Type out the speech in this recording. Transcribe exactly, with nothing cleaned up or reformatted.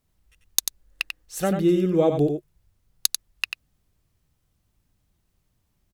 Srambiayi luabo.